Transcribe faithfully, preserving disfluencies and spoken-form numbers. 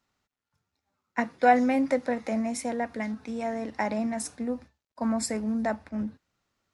Actualmente pertenece a la plantilla del Arenas Club como segunda punta.